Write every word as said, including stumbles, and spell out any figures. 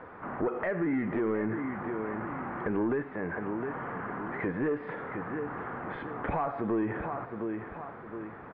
whatever you're doing, and listen, because this is possibly, possibly, possibly.